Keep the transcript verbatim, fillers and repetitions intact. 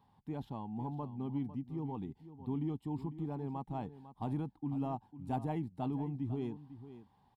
তে আসা মোহাম্মদ নবীর দ্বিতীয় বলে দলীয় চৌষট্টি রানের মাথায় হযরত উল্লাহ জাজাইর তালুবন্দী হয়ে